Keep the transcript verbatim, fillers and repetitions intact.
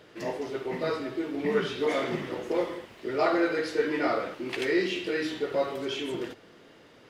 Au fost deportați din Târgu Mureș și Gheoana Mitrofor în lagăre de exterminare, între ei și trei sute patruzeci și unu de